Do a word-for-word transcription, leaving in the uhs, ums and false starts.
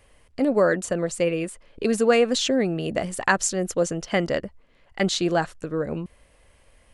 In a word, said Mercedes, it was a way of assuring me that his abstinence was intended, and she left the room.